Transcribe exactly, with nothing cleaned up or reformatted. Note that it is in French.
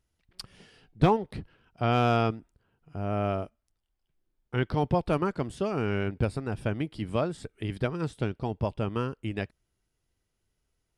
Donc, euh, euh, un comportement comme ça, une personne affamée qui vole, évidemment, c'est un comportement inacceptable.